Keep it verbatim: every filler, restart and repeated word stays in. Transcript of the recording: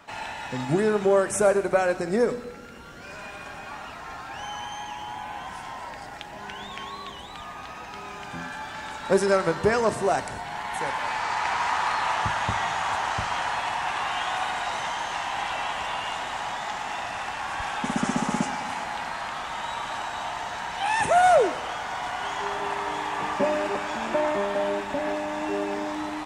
And we're more excited about it than you. Ladies and gentlemen, Bela Fleck.